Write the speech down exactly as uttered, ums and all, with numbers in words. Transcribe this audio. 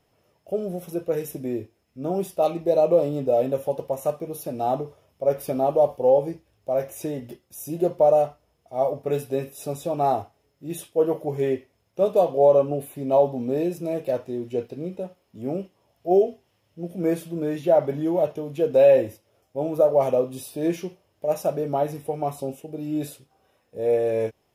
Como vou fazer para receber? Não está liberado ainda, ainda falta passar pelo Senado, para que o Senado aprove, para que siga para a, o presidente sancionar. Isso pode ocorrer tanto agora no final do mês, né, que é até o dia trinta e um, ou no começo do mês de abril até o dia dez. Vamos aguardar o desfecho para saber mais informação sobre isso. É,